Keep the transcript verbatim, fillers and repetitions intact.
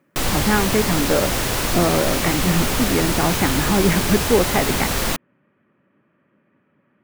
好像非常的呃，感觉很替别人着想，然后也很会做菜的感觉。